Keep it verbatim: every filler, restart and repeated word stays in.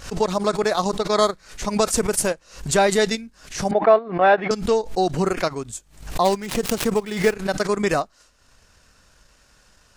উপর হামলা করে আহত করার সংবাদ ছেপেছে জয় জয় দিন, সমকাল, নয়া দিগন্ত ও ভোরের কাগজ। আওয়ামী স্বেচ্ছাসেবক লীগের নেতাকর্মীরা